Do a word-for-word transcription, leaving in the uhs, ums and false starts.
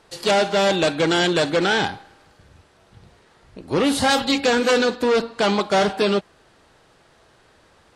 ਜਿਆਦਾ ਲੱਗਣਾ ਲੱਗਣਾ। ਗੁਰੂ ਸਾਹਿਬ ਜੀ ਕਹਿੰਦੇ ਨੇ ਤੂੰ ਇੱਕ ਕੰਮ ਕਰ, ਤੈਨੂੰ